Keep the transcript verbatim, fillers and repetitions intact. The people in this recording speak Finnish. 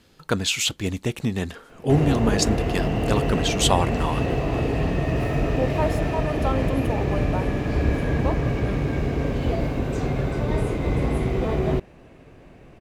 Telakkamessussa pieni tekninen ongelma ja sen takia telakkamessu saarnaa.